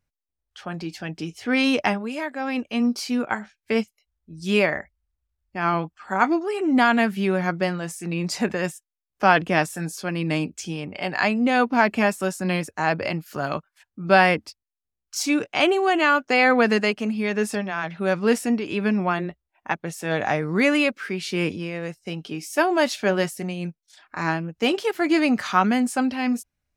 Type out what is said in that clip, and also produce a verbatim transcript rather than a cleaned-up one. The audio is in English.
twenty twenty-three, and we are going into our fifth year. Now, probably none of you have been listening to this podcast since twenty nineteen, and I know podcast listeners ebb and flow, but to anyone out there, whether they can hear this or not, who have listened to even one episode, I really appreciate you. Thank you so much for listening. Um, thank you for giving comments sometimes